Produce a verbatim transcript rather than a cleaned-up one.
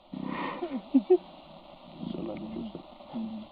Salam.